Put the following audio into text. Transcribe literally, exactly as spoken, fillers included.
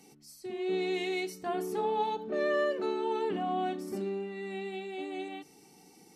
siis tal saab mängul alt siis.